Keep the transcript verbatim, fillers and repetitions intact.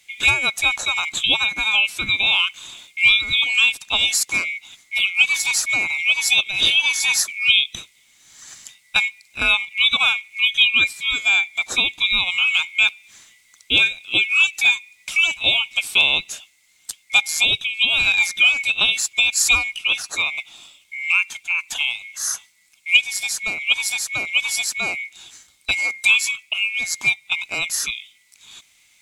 You talk about one thousand watt. You left high school. What is this now? What is it? What is this loop? And, um, look at look at me through that. I told you all that. We, we looked at Clint Orteford. But Satan Noah is going to raise that same Christian. Not that hands. What is this man? What is this man? What is this man? And he doesn't always get an answer.